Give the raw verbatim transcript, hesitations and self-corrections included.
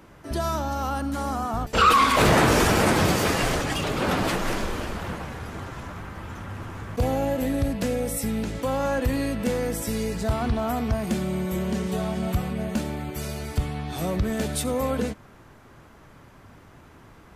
परदेसी परदेसी जाना नहीं, हमें छोड़